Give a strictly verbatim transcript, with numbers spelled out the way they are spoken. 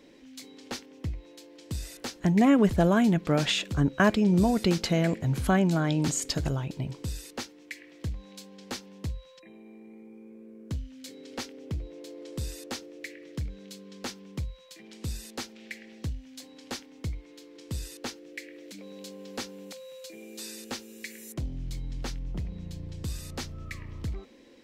And now with the liner brush, I'm adding more detail and fine lines to the lightning.